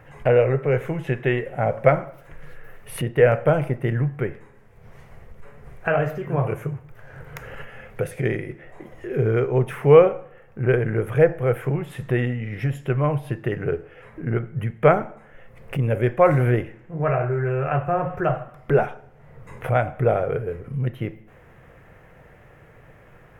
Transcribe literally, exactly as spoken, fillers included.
Alors le pré-fou, c'était un pain, c'était un pain qui était loupé. Alors explique-moi. Le pré-fou. Parce que euh, autrefois, le, le vrai pré-fou, c'était justement c'était le, le, du pain qui n'avait pas levé. Voilà, le, le, un pain plat. Plat. Enfin, plat, euh, moitié